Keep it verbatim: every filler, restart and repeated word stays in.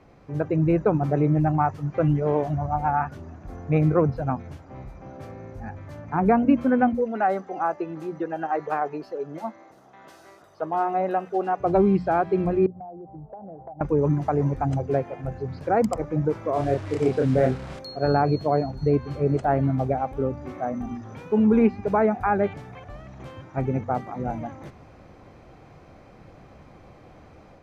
Pagdating dito, madali nyo nang matuntun yung mga main roads, ano. Hanggang dito na lang po muna yung pong ating video na naibahagi sa inyo. Sa mga ngayon lang po na pagawi sa ating maliit na YouTube channel, sana po huwag nyo kalimutang mag-like at mag-subscribe. Pakipindot po ang notification bell para lagi po kayong updated anytime na mag-upload po tayo ng video. Kung muli si Kabayang Alex, lagi nagpapaalala.